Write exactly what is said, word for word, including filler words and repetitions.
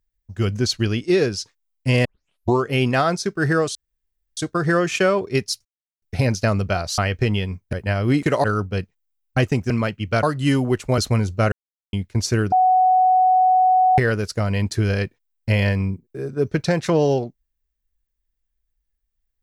good this really is. And for a non-superhero superhero show, it's hands down the best, in my opinion, right now. We could argue, but I think that might be better. Argue which one, one is better. You consider the care that's gone into it and the potential